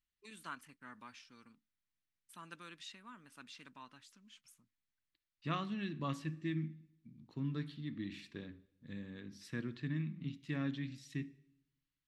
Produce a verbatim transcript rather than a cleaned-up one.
Bu yüzden tekrar başlıyorum. Sende böyle bir şey var mı? Mesela bir şeyle bağdaştırmış mısın? Ya az önce bahsettiğim konudaki gibi işte e, serotonin ihtiyacı